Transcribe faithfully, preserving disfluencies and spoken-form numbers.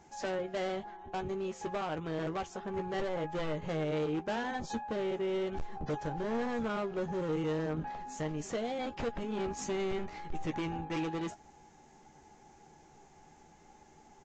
Söyle anneniz var mı? Varsa hani nerede? Hey ben süperim, Dota'nın Allah'ıyım. Sen ise köpeğimsin. İstediğinde geliriz.